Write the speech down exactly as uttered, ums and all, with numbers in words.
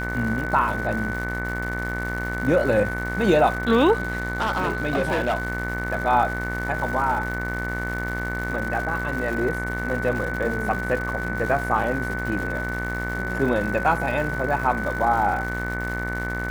ต่างกันเยอะเลยไม่เยอะหรอกหรือไม่เยอะเท่าไหร่หรอกแต่ก็ใช้คำว่าเหมือน data analyst มันจะเหมือนเป็น subset ของ data science อีกทีนึงอ่ะคือเหมือน data science เขาจะทำแบบว่า